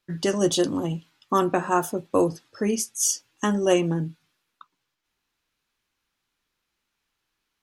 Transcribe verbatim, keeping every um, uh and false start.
diligently on behalf of both priests and laymen.